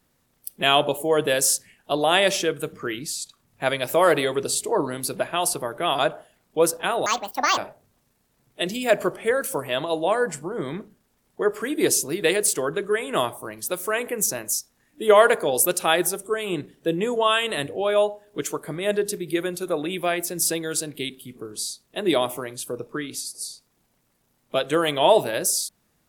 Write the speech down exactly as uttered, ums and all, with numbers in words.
Now, before this, Eliashib the priest, having authority over the storerooms of the house of our God, was allied with Tobiah. And he had prepared for him a large room where previously they had stored the grain offerings, the frankincense, the articles, the tithes of grain, the new wine and oil, which were commanded to be given to the Levites and singers and gatekeepers, and the offerings for the priests. But during all this,